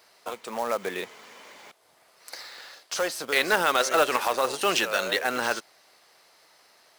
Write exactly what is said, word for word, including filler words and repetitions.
إنها مسألة حساسة جدا لأنها